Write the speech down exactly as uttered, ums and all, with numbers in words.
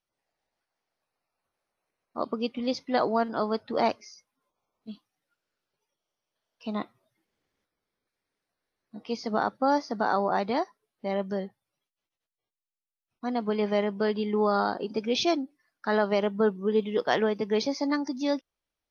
Awak pergi tulis pula one over two x. Eh. Cannot. Okey, sebab apa? Sebab awak ada variable. Mana boleh variable di luar integration? Kalau variable boleh duduk kat luar integration, senang kerja.